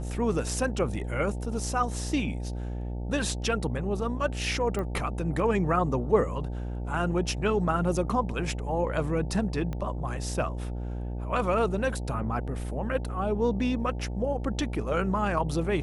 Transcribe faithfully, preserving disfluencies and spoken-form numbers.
through the center of the Earth to the South Seas. This, gentlemen, was a much shorter cut than going round the world, and which no man has accomplished or ever attempted but myself. However, the next time I perform it, I will be much more particular in my observation.